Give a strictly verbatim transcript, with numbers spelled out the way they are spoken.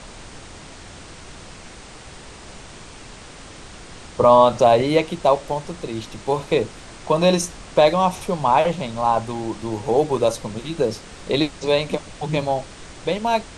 Pronto, aí é que tá o ponto triste. Porque quando eles pegam a filmagem lá do, do roubo das comidas, eles veem que é um Pokémon bem magrinho,